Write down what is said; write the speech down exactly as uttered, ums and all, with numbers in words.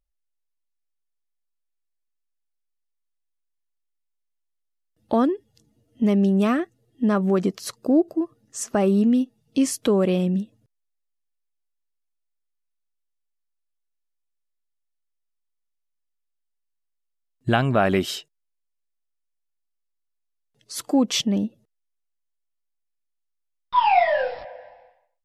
Он на меня наводит скуку своими историями. Langweilig. Скучный.